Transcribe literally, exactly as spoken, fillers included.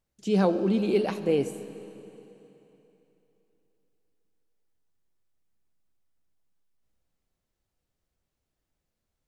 شفتيها وقولي لي ايه الاحداث.